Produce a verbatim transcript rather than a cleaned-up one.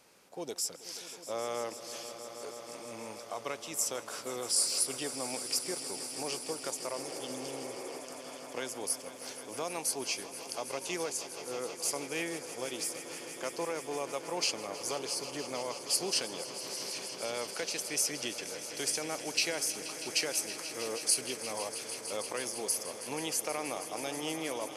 кодекса, э, обратиться к судебному эксперту может только сторона применения производства. В данном случае обратилась э, Сандеви Лариса, которая была допрошена в зале судебного слушания э, в качестве свидетеля. То есть она участник, участник э, судебного э, производства, но не сторона, она не имела